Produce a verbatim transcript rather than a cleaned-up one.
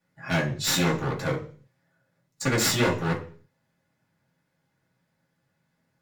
和希尔伯特。这个希尔伯